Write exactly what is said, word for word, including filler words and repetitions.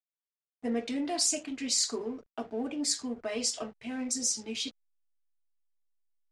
The Madunda Secondary School, a boarding school based on parents' initiative.